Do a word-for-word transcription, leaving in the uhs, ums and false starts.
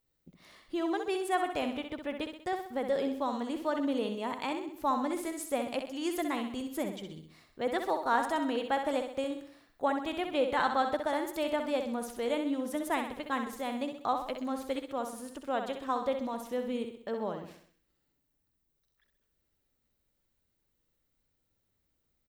Human beings have attempted to predict the weather informally for millennia and formally since then, at least the nineteenth century. Weather forecasts are made by collecting quantitative data about the current state of the atmosphere and using scientific understanding of atmospheric processes to project how the atmosphere will evolve.